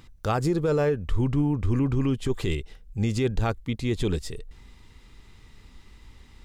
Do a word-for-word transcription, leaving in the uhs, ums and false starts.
কাজের বেলায় ঢুঢু ঢুলুঢুলু চোখে নিজের ঢাক পিটিয়ে চলেছে।